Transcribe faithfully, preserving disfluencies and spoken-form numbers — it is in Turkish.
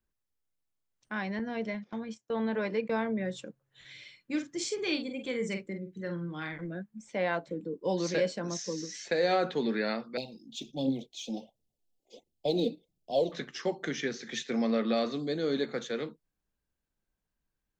Aynen öyle. Ama işte onlar öyle görmüyor çok. Yurt dışı ile ilgili gelecekte bir planın var mı? Seyahat olur, olur, Se- yaşamak olur. seyahat olur ya. Ben çıkmam yurt dışına. Hani artık çok köşeye sıkıştırmalar lazım. Beni öyle kaçarım.